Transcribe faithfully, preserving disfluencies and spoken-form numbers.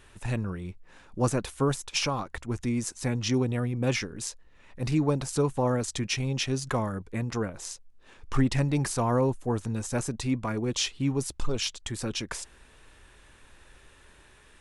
Henry was at first shocked with these sanguinary measures, and he went so far as to change his garb and dress, pretending sorrow for the necessity by which he was pushed to such extent.